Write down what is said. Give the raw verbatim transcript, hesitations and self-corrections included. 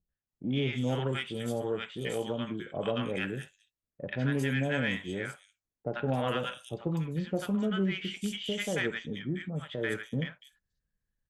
İyi, Norveçli, Norveçli. Oradan bir adam geldi. Efendi birine benziyor. Takım arada, takım bizim takımda değişik hiç şey kaybetmiyor. Büyük maç kaybetmiyor.